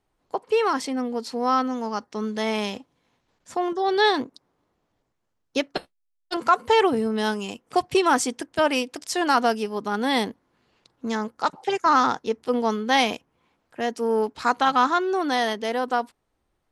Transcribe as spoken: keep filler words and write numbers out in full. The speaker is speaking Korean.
커피 마시는 거 좋아하는 것 같던데, 송도는 예쁜 카페로 유명해. 커피 맛이 특별히 특출나다기보다는 그냥 카페가 예쁜 건데, 그래도 바다가 한눈에 내려다